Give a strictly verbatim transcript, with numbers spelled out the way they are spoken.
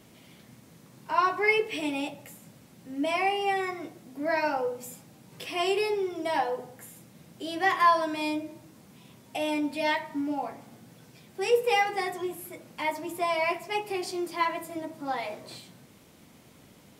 Aubrey Penix, Marianne Groves, Caden Noakes, Eva Elliman, and Jack Moore. Please stand with us as we, as we say our expectations, habits, and the pledge.